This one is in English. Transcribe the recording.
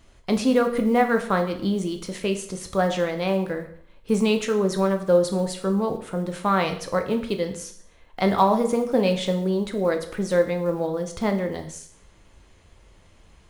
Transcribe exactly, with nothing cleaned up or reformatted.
And Tito could never find it easy to face displeasure and anger. His nature was one of those most remote from defiance or impudence, and all his inclination leaned towards preserving Romola's tenderness.